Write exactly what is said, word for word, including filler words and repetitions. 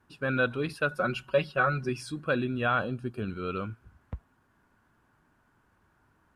wenn der Durchsatz an Sprechern sich superlinear entwickeln würde.